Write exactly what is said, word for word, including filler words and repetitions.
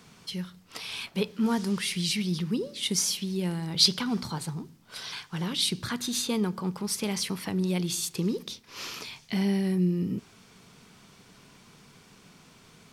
Mais moi, donc, je suis Julie Louis, je suis, euh, j'ai quarante-trois ans. Voilà, je suis praticienne donc, en constellation familiale et systémique. Euh,